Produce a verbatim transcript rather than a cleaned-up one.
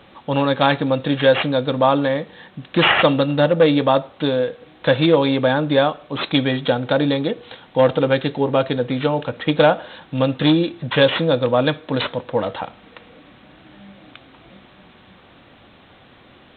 उन्होंने कहा कि मंत्री जयसिंह अग्रवाल ने किस संदर्भ में ये बात कही और ये बयान दिया उसकी वे जानकारी लेंगे। गौरतलब है कि कोरबा के नतीजों का ठीकरा मंत्री जयसिंह अग्रवाल ने पुलिस पर फोड़ा था।